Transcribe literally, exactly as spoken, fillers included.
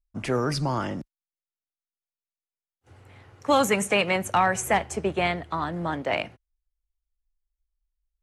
jurors' mind. Closing statements are set to begin on Monday.